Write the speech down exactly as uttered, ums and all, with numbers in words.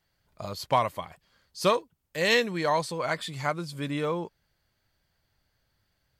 uh, Spotify. So, and we also actually have this video